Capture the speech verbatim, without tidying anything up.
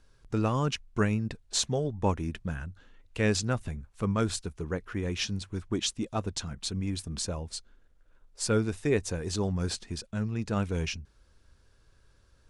The large-brained, small-bodied man cares nothing for most of the recreations with which the other types amuse themselves, so the theatre is almost his only diversion.